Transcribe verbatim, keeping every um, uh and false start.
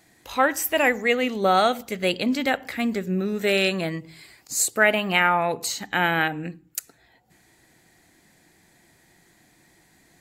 parts that I really loved, they ended up kind of moving and spreading out. Um,